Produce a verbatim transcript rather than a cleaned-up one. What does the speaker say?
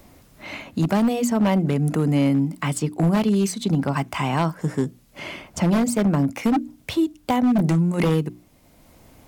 입안에서만 맴도는 아직 옹알이 수준인 것 같아요. 흐흐. 정연쌤만큼 피, 땀, 눈물에